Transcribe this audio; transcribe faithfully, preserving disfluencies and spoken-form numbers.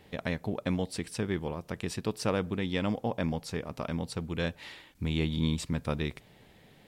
a jakou emoci chce vyvolat, tak jestli to celé bude jenom o emoci a ta emoce bude my jediní jsme tady.